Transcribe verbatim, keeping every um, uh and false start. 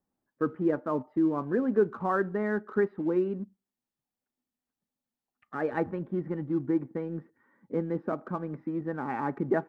for P F L two. Um, really good card there. Chris Wade. I, I think he's going to do big things in this upcoming season. I, I could definitely